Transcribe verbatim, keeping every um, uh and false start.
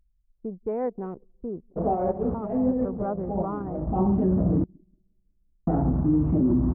She dared not speak at the cost of her brother's lives.